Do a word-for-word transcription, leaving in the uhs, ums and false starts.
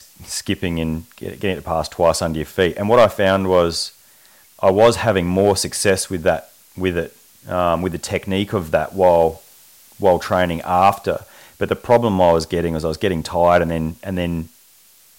skipping and getting it to pass twice under your feet. And what I found was I was having more success with that, with it, um, with the technique of that while while training after. But the problem I was getting was I was getting tired and then and then